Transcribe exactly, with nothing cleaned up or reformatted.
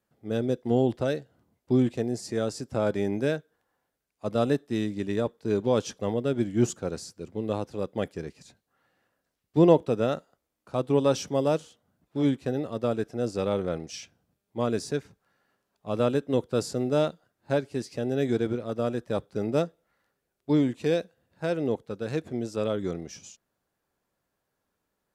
Mehmet Moğoltay bu ülkenin siyasi tarihinde adaletle ilgili yaptığı bu açıklamada bir yüz karasıdır. Bunu da hatırlatmak gerekir. Bu noktada kadrolaşmalar bu ülkenin adaletine zarar vermiş. Maalesef adalet noktasında herkes kendine göre bir adalet yaptığında bu ülke her noktada hepimiz zarar görmüşüz.